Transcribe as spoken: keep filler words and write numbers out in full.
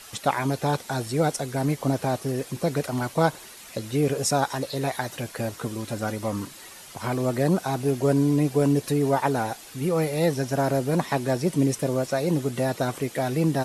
عامتات أزيوات أقامي كنتات انتقت أماكوا حجي رئيسا العلاء أتركب كبلو تزاريبهم بخال وغن أبو غني غنتي وعلا في أو إيه ززراربن حقازيت منستر وسائل قديات أفريقيا ليندا